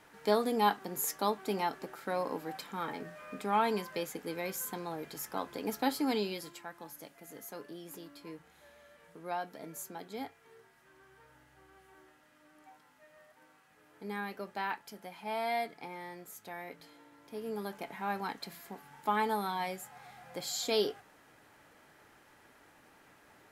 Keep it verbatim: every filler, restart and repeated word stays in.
building up and sculpting out the crow over time. Drawing is basically very similar to sculpting, especially when you use a charcoal stick, because it's so easy to rub and smudge it. And now I go back to the head and start taking a look at how I want to finalize the shape